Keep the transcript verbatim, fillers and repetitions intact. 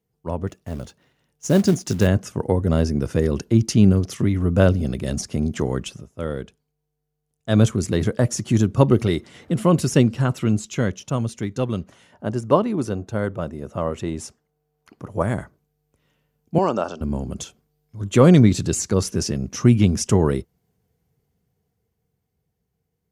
Robert Emmet, sentenced to death for organising the failed eighteen oh three rebellion against King George the Third. Emmet was later executed publicly in front of Saint Catherine's Church, Thomas Street, Dublin, and his body was interred by the authorities. But where? More on that in a moment. Well, joining me to discuss this intriguing story